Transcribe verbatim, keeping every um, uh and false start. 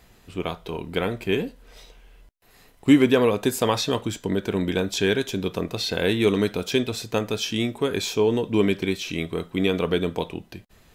misurato granché. Qui vediamo l'altezza massima a cui si può mettere un bilanciere, centottantasei, io lo metto a centosettantacinque e sono due virgola cinque metri, quindi andrà bene un po' a tutti.